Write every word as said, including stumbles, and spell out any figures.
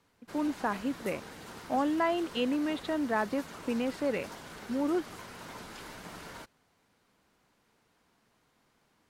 ᱯᱩᱱ ᱥᱟᱹᱦᱤᱛ ᱨᱮ ᱚᱱᱞᱟᱭᱤᱱ ᱮᱱᱤᱢᱮᱥᱚᱱ ᱨᱟᱡᱮᱥ ᱯᱷᱤᱱᱮᱥᱮ ᱨᱮ ᱢᱩᱲᱩᱫ